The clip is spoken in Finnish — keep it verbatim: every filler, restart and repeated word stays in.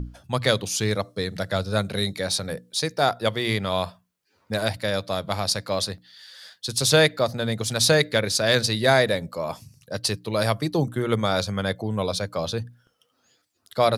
makeutussiirappia, mitä käytetään drinkeissä, niin sitä ja viinaa ja ehkä jotain vähän sekaisin. Sitten sä seikkaat ne niinku siinä seikkärissä ensin jäiden kaa, että siitä tulee ihan vitun kylmää ja se menee kunnolla sekaisin. Kaadat